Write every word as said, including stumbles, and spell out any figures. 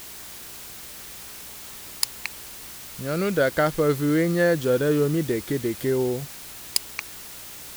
Nyɔnu ɖeka ƒe viwoe nye dzɔɖeyomi ɖekeɖekewo.